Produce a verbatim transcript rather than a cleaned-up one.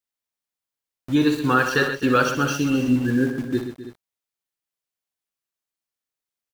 Jedes Mal schätzt die Waschmaschine die benötigte